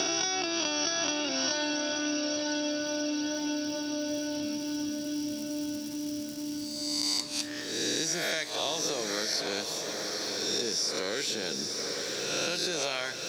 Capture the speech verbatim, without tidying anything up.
This effect also works with distortion, such as our